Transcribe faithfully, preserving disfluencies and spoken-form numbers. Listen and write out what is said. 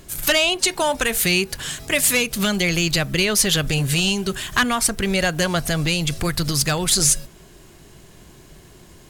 frente com o prefeito, prefeito Vanderlei de Abreu, seja bem-vindo, a nossa primeira dama também de Porto dos Gaúchos,